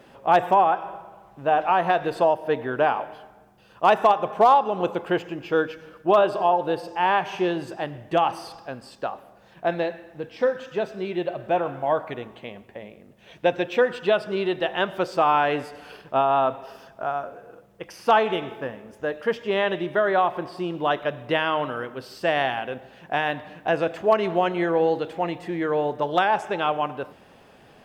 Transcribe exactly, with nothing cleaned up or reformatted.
I thought that I had this all figured out. I thought the problem with the Christian church was all this ashes and dust and stuff. And that the church just needed a better marketing campaign. That the church just needed to emphasize uh, uh, exciting things. That Christianity very often seemed like a downer. It was sad. And, and as a twenty-one-year-old, a twenty-two-year-old, the last thing I wanted to